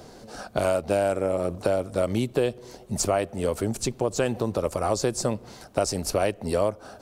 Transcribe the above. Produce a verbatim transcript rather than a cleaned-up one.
äh, der, der, der Miete im zweiten Jahr fünfzig Prozent, unter der Voraussetzung, dass im zweiten Jahr